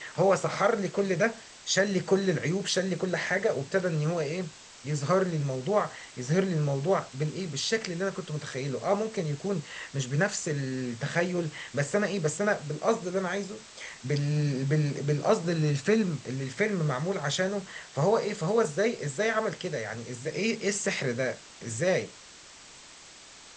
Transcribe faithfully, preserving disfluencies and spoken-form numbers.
هو سحر لي كل ده، شال لي كل العيوب، شال لي كل حاجه، وابتدى ان هو ايه، يظهر لي الموضوع، يظهر لي الموضوع بالايه، بالشكل اللي انا كنت متخيله. اه ممكن يكون مش بنفس التخيل، بس انا ايه، بس انا بالقصد اللي انا عايزه، بال... بال... بالقصد اللي الفيلم اللي الفيلم معمول عشانه. فهو ايه، فهو ازاي ازاي عمل كده يعني، ازاي، ايه ايه السحر ده ازاي؟